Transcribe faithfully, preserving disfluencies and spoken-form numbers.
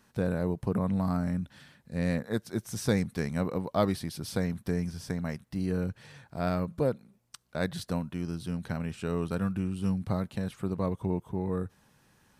that I will put online. And it's it's the same thing. Obviously, it's the same things, the same idea. Uh, but I just don't do the Zoom comedy shows. I don't do Zoom podcasts for the Baba Koa Corps.